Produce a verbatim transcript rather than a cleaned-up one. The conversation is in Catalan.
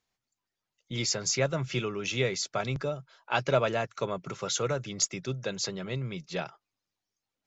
Llicenciada en Filologia Hispànica, ha treballat com a professora d'institut d'ensenyament mitjà.